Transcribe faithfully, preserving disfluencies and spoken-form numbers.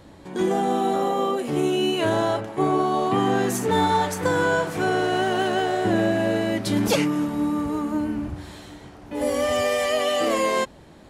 Lo, he abhors not the virgin's womb.